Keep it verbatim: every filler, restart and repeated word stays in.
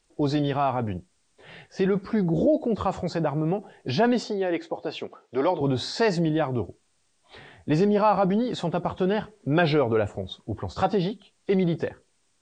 aux Émirats Arabes Unis. C'est le plus gros contrat français d'armement jamais signé à l'exportation, de l'ordre de seize milliards d'euros. Les Émirats Arabes Unis sont un partenaire majeur de la France, au plan stratégique et militaire.